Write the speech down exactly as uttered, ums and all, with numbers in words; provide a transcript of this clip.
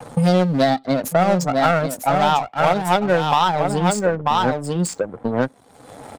him that it falls the Earth about one hundred miles east of here.